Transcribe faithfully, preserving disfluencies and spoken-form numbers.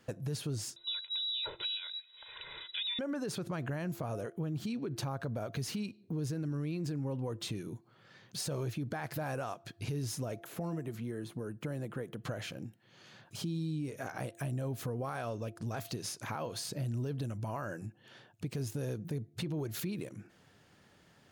This was... Remember this with my grandfather when he would talk about, because he was in the Marines in World War Two. So if you back that up, his like formative years were during the Great Depression. He, I, I know for a while, like left his house and lived in a barn because the, the people would feed him.